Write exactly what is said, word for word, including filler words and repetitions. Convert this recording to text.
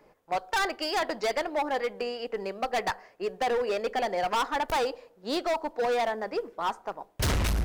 మొత్తానికి అటు జగన్మోహన్ రెడ్డి ఇటు నిమ్మగడ్డ ఇద్దరు ఎన్నికల నిర్వహణపై ఈగోకు పోయారన్నది వాస్తవం.